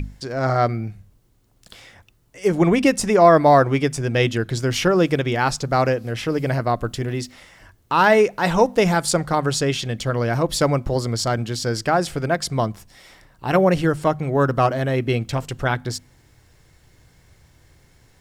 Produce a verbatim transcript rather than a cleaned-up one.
Um, if when we get to the R M R and we get to the major, because they're surely going to be asked about it and they're surely going to have opportunities, I, I hope they have some conversation internally. I hope someone pulls them aside and just says, guys, for the next month, I don't want to hear a fucking word about N A being tough to practice